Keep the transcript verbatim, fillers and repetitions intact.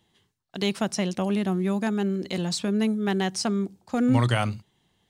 og det er ikke for at tale dårligt om yoga men, eller svømning, men at som kun... Må du gerne.